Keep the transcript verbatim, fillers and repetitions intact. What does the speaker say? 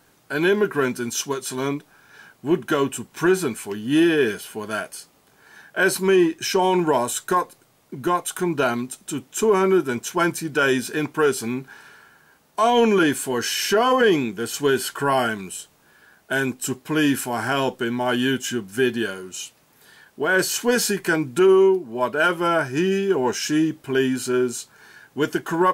An immigrant in Switzerland would go to prison for years for that. As me, Sean Ross, got, got condemned to two hundred twenty days in prison only for showing the Swiss crimes and to plea for help in my YouTube videos, where Swissy can do whatever he or she pleases with the corrupt